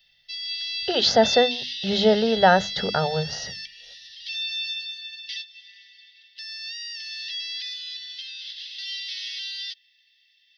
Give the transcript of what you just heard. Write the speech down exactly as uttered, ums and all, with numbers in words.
Each session usually lasts two hours.